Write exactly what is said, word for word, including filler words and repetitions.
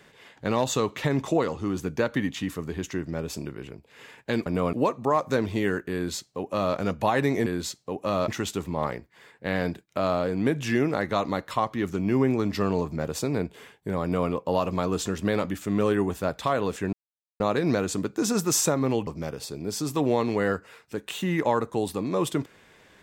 and also Ken Coyle, who is the deputy chief of the History of Medicine Division. And knowing what brought them here is uh, an abiding is uh, interest of mine. And uh, in mid-June, I got my copy of the New England Journal of Medicine. And, you know, I know a lot of my listeners may not be familiar with that title if you're not in medicine, but this is the seminal of medicine. This is the one where the key articles, the most important